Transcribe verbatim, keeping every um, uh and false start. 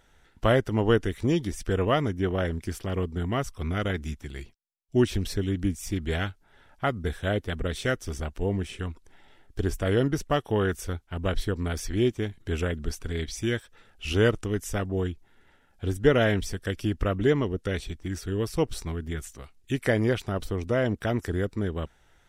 Поэтому в этой книге сперва надеваем кислородную маску на родителей. Учимся любить себя, отдыхать, обращаться за помощью. Перестаем беспокоиться обо всем на свете, бежать быстрее всех, жертвовать собой. Разбираемся, какие проблемы вытащить из своего собственного детства. И, конечно, обсуждаем конкретные вопросы.